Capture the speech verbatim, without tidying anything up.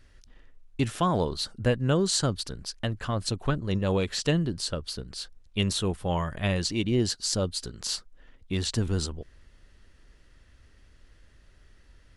It follows that no substance, and consequently no extended substance, insofar as it is substance, is divisible.